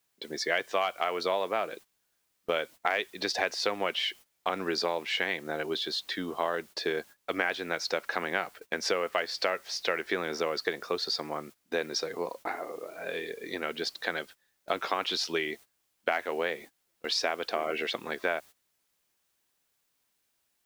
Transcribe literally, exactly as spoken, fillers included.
intimacy. I thought I was all about it, but I just had so much unresolved shame that it was just too hard to imagine that stuff coming up. And so if I start started feeling as though I was getting close to someone, then it's like, well, I, you know, just kind of unconsciously back away or sabotage or something like that.